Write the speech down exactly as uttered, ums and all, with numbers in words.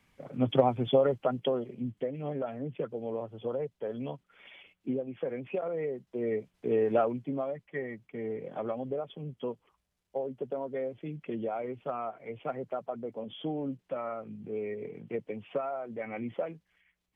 nuestros asesores, tanto internos en la agencia como los asesores externos. Y a diferencia de, de, de la última vez que, que hablamos del asunto, hoy te tengo que decir que ya esa, esas etapas de consulta, de, de pensar, de analizar,